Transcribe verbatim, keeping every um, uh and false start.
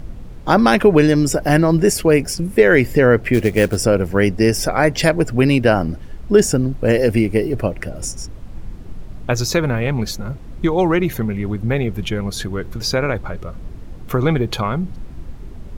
I'm Michael Williams, and on this week's very therapeutic episode of Read This, I chat with Winnie Dunn. Listen wherever you get your podcasts. As a seven a m listener, you're already familiar with many of the journalists who work for the Saturday paper. For a limited time,